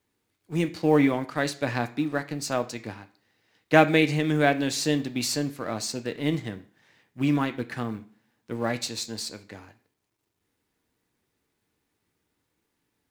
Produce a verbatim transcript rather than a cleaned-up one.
We implore you on Christ's behalf, be reconciled to God. God made him who had no sin to be sin for us, so that in him we might become the righteousness of God.